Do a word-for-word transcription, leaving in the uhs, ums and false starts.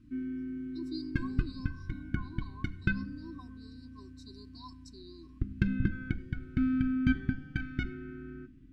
If you know your hero, I don't know how to be able to do that to you.